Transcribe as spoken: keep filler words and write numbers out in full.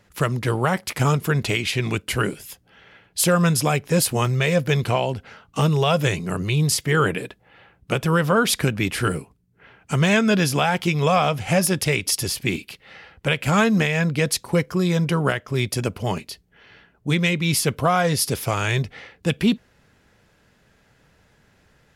from direct confrontation with truth. Sermons like this one may have been called unloving or mean-spirited, but the reverse could be true. A man that is lacking love hesitates to speak, but a kind man gets quickly and directly to the point. We may be surprised to find that people